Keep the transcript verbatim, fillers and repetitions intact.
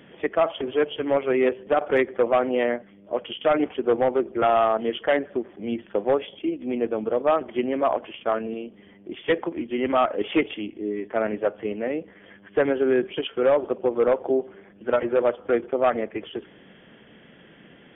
Z ciekawszych rzeczy może jest zaprojektowanie oczyszczalni przydomowych dla mieszkańców miejscowości gminy Dąbrowa, gdzie nie ma oczyszczalni ścieków i gdzie nie ma sieci kanalizacyjnej. Chcemy, żeby przyszły rok, do połowy roku zrealizować projektowanie tych wszystkich